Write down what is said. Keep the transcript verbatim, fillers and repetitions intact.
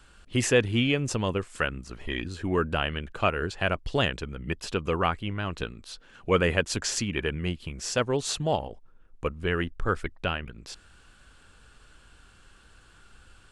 He said he and some other friends of his who were diamond cutters had a plant in the midst of the Rocky Mountains, where they had succeeded in making several small but very perfect diamonds.